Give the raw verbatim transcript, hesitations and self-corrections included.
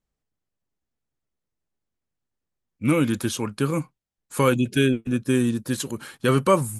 Non, il était sur le terrain. Enfin, il était, il était, il était sur. Il n'y avait pas